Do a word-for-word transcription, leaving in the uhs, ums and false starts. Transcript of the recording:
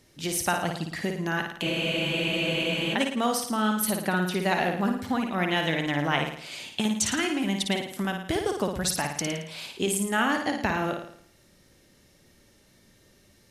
just felt like you could not get. I think most moms have gone through that at one point or another in their life. And time management from a biblical perspective is not about